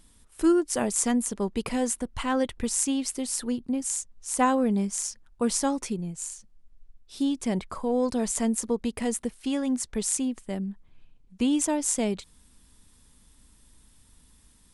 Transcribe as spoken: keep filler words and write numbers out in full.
Foods are sensible because the palate perceives their sweetness, sourness, or saltiness. Heat and cold are sensible because the feelings perceive them. These are said